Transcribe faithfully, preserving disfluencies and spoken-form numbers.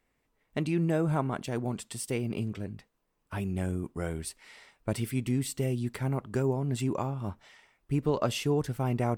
And you know how much I want to stay in England. I know, Rose, but if you do stay, you cannot go on as you are. People are sure to find out